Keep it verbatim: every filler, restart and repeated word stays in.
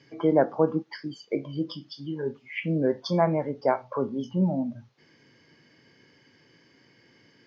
Elle était la productrice exécutive du film Team America: Police du monde.